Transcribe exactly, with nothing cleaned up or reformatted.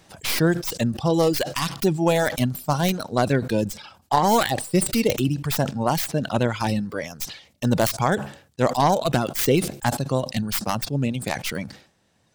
shirts and polos, activewear, and fine leather goods, all at fifty to eighty percent less than other high-end brands. And the best part? They're all about safe, ethical, and responsible manufacturing.